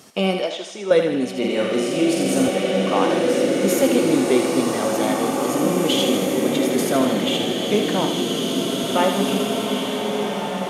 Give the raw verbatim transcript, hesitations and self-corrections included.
And as you'll see later in this video, is used in some of the new products. The second new big thing that was added is a new machine, which is the sewing machine. Big copy. five hundred